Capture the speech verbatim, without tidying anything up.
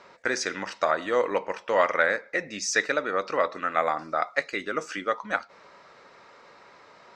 Prese il mortaio, lo portò al re e disse che l'aveva trovato nella landa e che glielo offriva come atto